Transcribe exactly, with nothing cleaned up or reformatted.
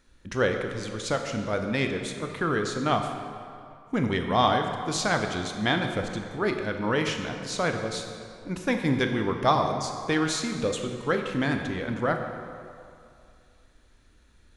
Drake at his reception by the natives are curious enough. When we arrived, the savages manifested great admiration at the sight of us, and thinking that we were gods, they received us with great humanity and reverence.